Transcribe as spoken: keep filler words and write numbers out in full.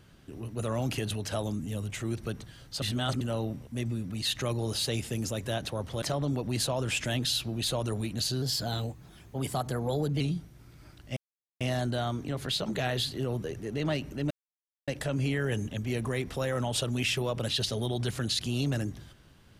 with our own kids, we'll tell them, you know, the truth, but sometimes, you know, maybe we struggle to say things like that to our players. Tell them what we saw their strengths, what we saw their weaknesses, uh, what we thought their role would be. And, and um, you know, for some guys, you know, they, they might they might come here and, and be a great player, and all of a sudden we show up and it's just a little different scheme, and